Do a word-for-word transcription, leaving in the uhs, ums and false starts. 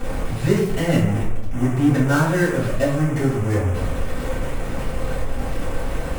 This end would be the matter of every good will.